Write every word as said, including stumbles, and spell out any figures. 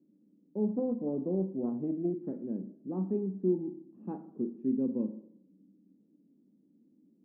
also for those who are heavily pregnant, laughing too hard could trigger birth.